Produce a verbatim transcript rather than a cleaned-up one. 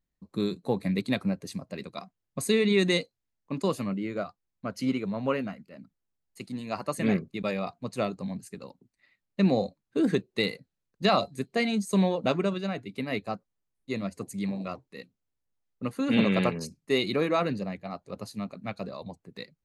貢献できなくなってしまったりとか、まあ、そういう理由で、この当初の理由が、まあ、地切りが守れないみたいな、責任が果たせないっていう場合はもちろんあると思うんですけど、うん、でも、夫婦って、じゃあ絶対にそのラブラブじゃないといけないかっていうのは一つ疑問があって、この夫婦の形っていろいろあるんじゃないかなって私の中では思ってて、